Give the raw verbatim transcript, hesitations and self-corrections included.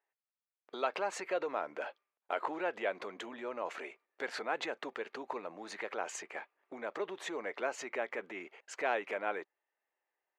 La classica domanda, a cura di Anton Giulio Onofri. Personaggi a tu per tu con la musica classica. Una produzione Classica acca di Sky Canale